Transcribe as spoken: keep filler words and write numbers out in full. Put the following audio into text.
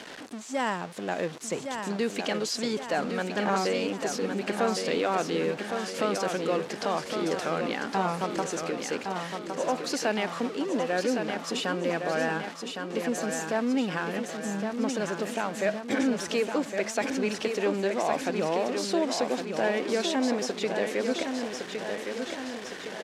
jävla utsikt. Jävla du fick ändå sviten, men den hade inte så mycket fönster. Jag hade ju fönster från golv till tak i ett hörn. Ja. Fantastisk utsikt. Och också så här, när jag kom in i det här rummet så kände jag bara, det finns en stämning här. Jag måste nästan ta fram, för jag skrev upp exakt vilket rum det var. För jag sov så gott där. Jag känner mig så trygg där, för jag brukar